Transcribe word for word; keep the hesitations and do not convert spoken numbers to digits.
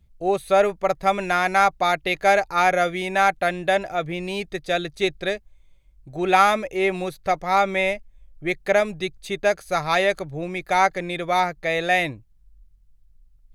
ओ सर्वप्रथम नाना पाटेकर आ रवीना टंडन अभिनीत चलचित्र गुलाम ए मुस्तफामे विक्रम दीक्षितक सहायक भूमिकाक निर्वाह कयलनि।